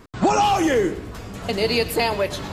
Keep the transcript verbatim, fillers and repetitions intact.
What are you? An idiot sandwich.